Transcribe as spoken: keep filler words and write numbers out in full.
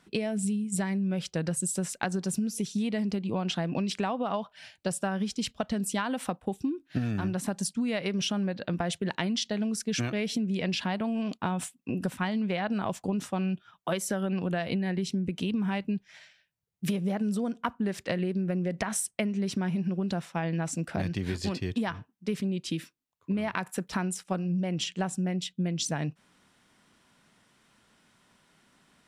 er sie sein möchte. Das ist das, also das muss sich jeder hinter die Ohren schreiben. Und ich glaube auch, dass da richtig Potenziale verpuffen. Mhm. Ähm, das hattest du ja eben schon mit ähm, Beispiel Einstellungsgesprächen, ja. wie Entscheidungen äh, gefallen werden aufgrund von äußeren oder innerlichen Begebenheiten. Wir werden so einen Uplift erleben, wenn wir das endlich mal hinten runterfallen lassen können. Ja, Diversität. Und, ja, ja, definitiv. Cool. Mehr Akzeptanz von Mensch. Lass Mensch Mensch sein.